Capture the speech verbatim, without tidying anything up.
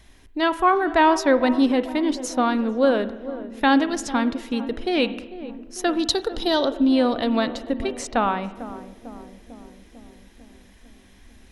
Now Farmer Bowser, when he had finished sawing the wood, found it was time to feed the pig. So he took a pail of meal and went to the pigsty.